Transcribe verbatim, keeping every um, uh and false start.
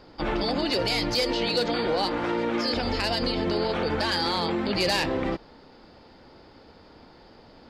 同福酒店坚持一个中国，自称台湾密室都给我滚蛋啊！不接待。